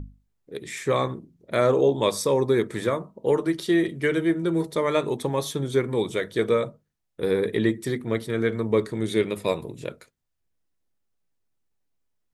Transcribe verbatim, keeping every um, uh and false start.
E, Şu an eğer olmazsa orada yapacağım. Oradaki görevim de muhtemelen otomasyon üzerine olacak ya da e, elektrik makinelerinin bakımı üzerine falan olacak.